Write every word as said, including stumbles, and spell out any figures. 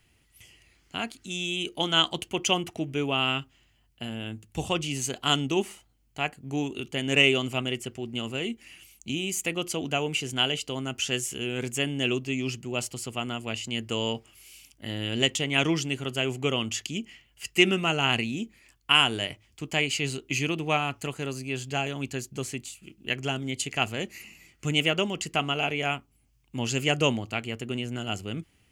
Tak? I ona od początku była, e, pochodzi z Andów, tak? Gór, ten rejon w Ameryce Południowej. I z tego, co udało mi się znaleźć, to ona przez rdzenne ludy już była stosowana właśnie do e, leczenia różnych rodzajów gorączki, w tym malarii, ale tutaj się źródła trochę rozjeżdżają i to jest dosyć, jak dla mnie, ciekawe, bo nie wiadomo, czy ta malaria, może wiadomo, tak, ja tego nie znalazłem,